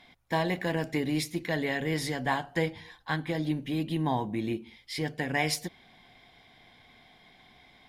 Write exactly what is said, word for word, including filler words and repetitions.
Tale caratteristica le ha rese adatte anche agli impieghi mobili, sia terrestri